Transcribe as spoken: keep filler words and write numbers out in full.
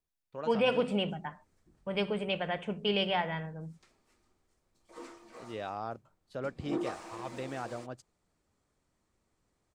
थोड़ा मुझे समझो। कुछ नहीं पता। मुझे कुछ नहीं पता, छुट्टी लेके आ जाना तुम। यार चलो ठीक है, हाफ डे में आ जाऊंगा।